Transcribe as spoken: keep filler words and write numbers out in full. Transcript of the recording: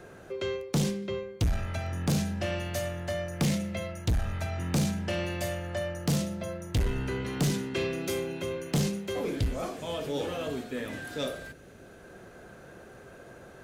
어, 지금 돌아가고 있대요. 자.